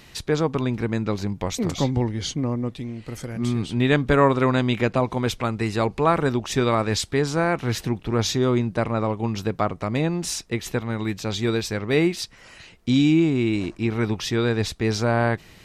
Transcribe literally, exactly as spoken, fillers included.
despesa o per l'increment dels impostos? Com vulguis, no, no tinc preferències. Anirem per ordre una mica tal com es planteja el pla: reducció de la despesa, reestructuració interna d'alguns departaments, externalització de serveis i, i reducció de despesa